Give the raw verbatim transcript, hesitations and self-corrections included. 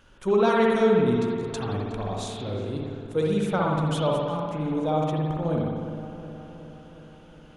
To Alaric only did the time pass slowly, for he found himself utterly without employment.